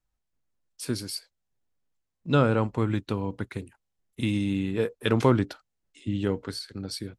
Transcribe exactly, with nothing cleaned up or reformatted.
Sí, sí, sí. No, era un pueblito pequeño. Y eh, era un pueblito. Y yo, pues, en la ciudad.